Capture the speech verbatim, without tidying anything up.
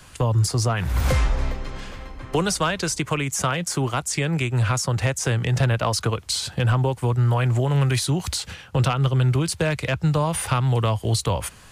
worden zu sein. Bundesweit ist die Polizei zu Razzien gegen Hass und Hetze im Internet ausgerückt. In Hamburg wurden neun Wohnungen durchsucht, unter anderem in Dulsberg, Eppendorf, Hamm oder auch Oosdorf.